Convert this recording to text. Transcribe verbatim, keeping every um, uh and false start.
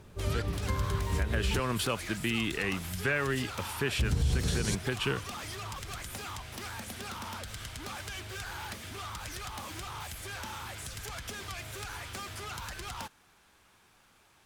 and has shown himself to be a very efficient six-inning pitcher.